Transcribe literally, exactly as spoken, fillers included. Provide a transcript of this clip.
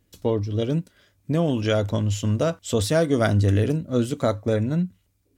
sporcuların ne olacağı konusunda sosyal güvencelerin özlük haklarının